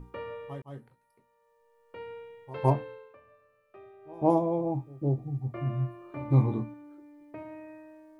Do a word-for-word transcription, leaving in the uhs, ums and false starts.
はいはい。あ、ああ、ほうほうほうほう。なるほど。